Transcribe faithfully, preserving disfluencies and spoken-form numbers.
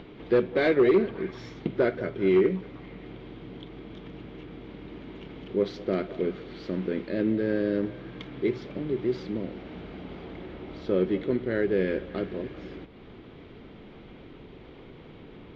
The battery is stuck up here. Was stuck with something, and uh, it's only this small. So if you compare the iPods,